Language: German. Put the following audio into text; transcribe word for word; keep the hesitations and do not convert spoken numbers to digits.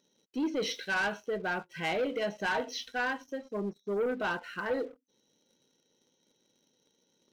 Diese Straße war Teil der Salzstraße von Solbad Hall